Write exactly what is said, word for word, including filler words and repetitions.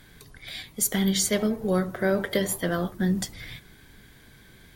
The Spanish Civil War broke this development.